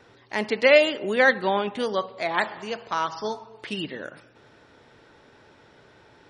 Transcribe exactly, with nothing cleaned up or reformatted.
And today we are going to look at the Apostle Peter.